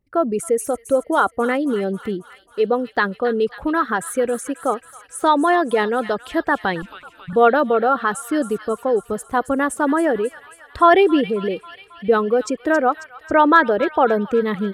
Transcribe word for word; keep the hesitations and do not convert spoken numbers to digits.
ବିଶେଷତ୍ୱକୁ ଆପଣାଇ ନିଅନ୍ତି ଏବଂ ତାଙ୍କ ନିଖୁଣ ହାସ୍ୟରସିକ ସମୟ ଜ୍ଞାନ ଦକ୍ଷତା ପାଇଁ ବଡ଼ ବଡ଼ ହାସ୍ୟୋଦ୍ଦୀପକ ଉପସ୍ଥାପନା ସମୟରେ ଥରେ ବି ହେଲେ ବ୍ୟଙ୍ଗଚିତ୍ରର ପ୍ରମାଦରେ ପଡ଼ନ୍ତି ନାହିଁ।